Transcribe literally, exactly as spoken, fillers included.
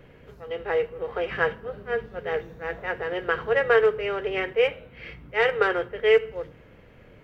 برای گروه‌های حساس هست و در صورت عدم مهار منابع آلاینده در مناطق پر